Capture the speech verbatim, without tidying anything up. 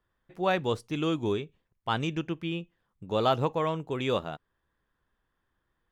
পুৱাই বস্তিলৈ গৈ পানী দুটুপি গলাধঃকৰণ কৰি অহা